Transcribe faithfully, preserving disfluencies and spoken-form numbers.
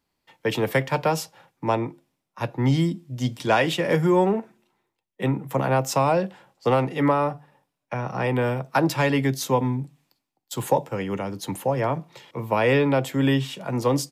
Welchen Effekt hat das? Man hat nie die gleiche Erhöhung in, von einer Zahl, sondern immer äh, eine anteilige zum, zur Vorperiode, also zum Vorjahr, weil natürlich ansonsten